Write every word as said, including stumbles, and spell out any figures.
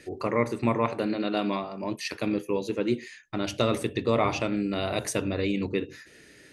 وقررت في مره واحده ان انا لا ما ما كنتش اكمل في الوظيفه دي، انا اشتغل في التجاره عشان اكسب ملايين وكده.